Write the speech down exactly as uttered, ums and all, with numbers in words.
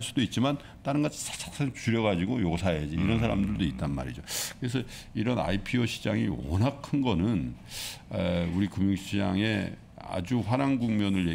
수도 있지만 다른 거 싹싹 줄여가지고 요거 사야지 이런 사람들도 있단 말이죠. 그래서 이런 아이피오 시장이 워낙 큰 거는 우리 금융시장의 아주 화난 국면을